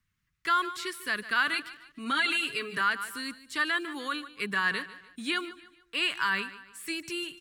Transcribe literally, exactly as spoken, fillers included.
کم چھِ سرکارٕکۍ مٲلی اِمداد سۭتۍ چلن وول اِدارٕ یِم اے آٮٔۍ سی ٹی